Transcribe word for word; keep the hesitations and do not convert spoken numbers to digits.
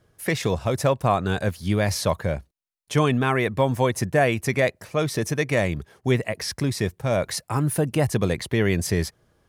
official hotel partner of U S Soccer. Join Marriott Bonvoy today to get closer to the game with exclusive perks, unforgettable experiences,